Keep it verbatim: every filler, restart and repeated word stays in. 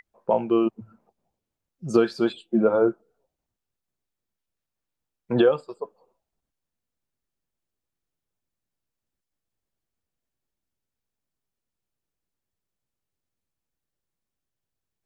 Bumble, solche, solche Spiele halt. Ja, ist das auch.